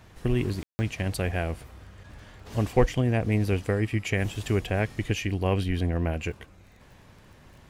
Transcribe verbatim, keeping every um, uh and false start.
Really is the only chance I have. Unfortunately, that means there's very few chances to attack because she loves using her magic.